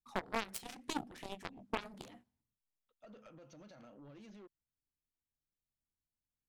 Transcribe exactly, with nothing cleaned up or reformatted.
口味，其实并不是一种观点。呃，对，不怎么讲呢？我的意思就是。